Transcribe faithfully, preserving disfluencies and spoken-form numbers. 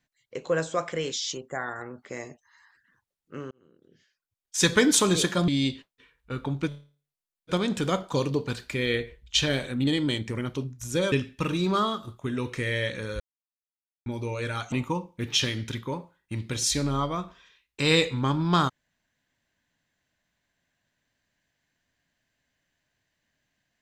e con la sua crescita anche. Mm, Se penso alle sì. sue canzoni, eh, completamente d'accordo perché c'è, mi viene in mente un Renato Zero del prima, quello che eh, in modo era unico, eccentrico, impressionava e man mano